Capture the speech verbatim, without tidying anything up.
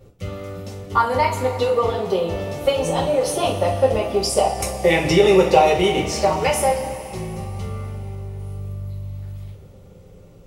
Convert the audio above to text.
On the next McDougall M D, things under your sink that could make you sick. And dealing with diabetes. Don't miss it.